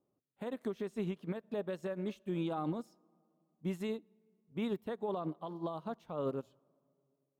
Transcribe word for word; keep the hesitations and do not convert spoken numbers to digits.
Her köşesi hikmetle bezenmiş dünyamız bizi bir tek olan Allah'a çağırır.